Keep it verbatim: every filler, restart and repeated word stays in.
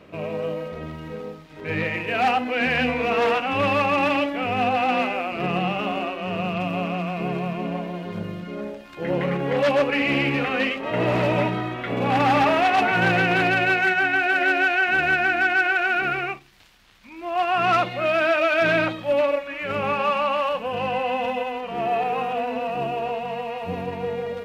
Bella quella nocarada, por brillo y